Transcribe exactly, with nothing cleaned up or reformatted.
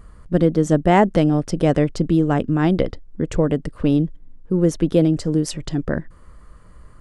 "But it is a bad thing altogether to be light-minded," retorted the queen, who was beginning to lose her temper.